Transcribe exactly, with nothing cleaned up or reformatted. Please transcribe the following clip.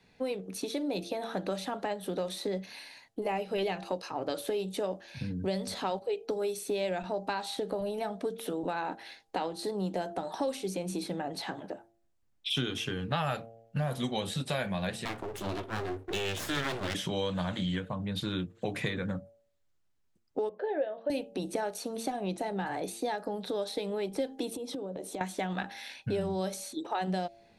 因为其实每天很多上班族都是来回两头跑的，所以就嗯人潮会多一些，然后巴士供应量不足啊，导致你的等候时间其实蛮长的。是是，那那如果是在马来西亚工作的话呢，你是认为说哪里一方面是 OK 的呢？我个人会比较倾向于在马来西亚工作，是因为这毕竟是我的家乡嘛，也有嗯我喜欢的